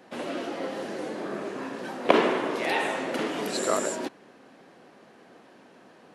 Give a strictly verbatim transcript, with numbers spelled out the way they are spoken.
He's got it.